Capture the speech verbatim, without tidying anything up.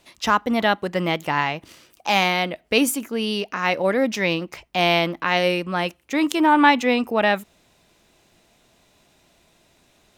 chopping it up with the Ned guy. And basically, I order a drink, and I'm like drinking on my drink, whatever.